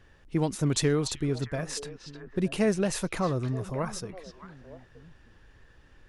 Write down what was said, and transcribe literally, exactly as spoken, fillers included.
He wants the materials to be of the best, but he cares less for colour than the thoracic.